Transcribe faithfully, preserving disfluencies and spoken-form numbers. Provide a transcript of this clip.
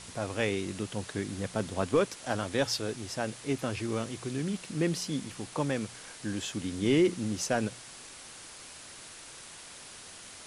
Pas vrai, d'autant qu'il n'y a pas de droit de vote. À l'inverse, Nissan est un géant économique, même si, il faut quand même le souligner, Nissan